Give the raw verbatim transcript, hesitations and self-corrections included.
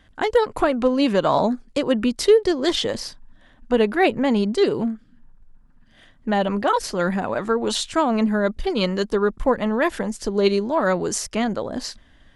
I don't quite believe it all. It would be too delicious, but a great many do. Madame Goesler, however, was strong in her opinion that the report in reference to Lady Laura was scandalous.